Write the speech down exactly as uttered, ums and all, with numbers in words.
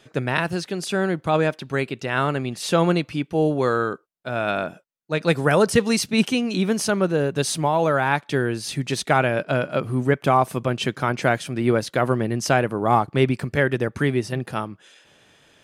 the math is concerned, we'd probably have to break it down. I mean, so many people were, uh, like, like relatively speaking, even some of the the smaller actors who just got a, a, a who ripped off a bunch of contracts from the U S government inside of Iraq, maybe compared to their previous income,